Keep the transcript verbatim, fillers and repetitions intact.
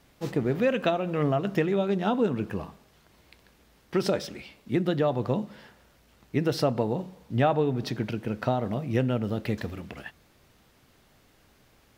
Okay, வெவ்வேறு காரணங்கள்னால தெளிவாக ஞாபகம் இருக்கலாம். ப்ரிசைஸ்லி இந்த ஞாபகம், இந்த சம்பவம் ஞாபகம் வச்சுக்கிட்டு இருக்கிற காரணம் என்னன்னு தான் கேட்க விரும்புகிறேன்.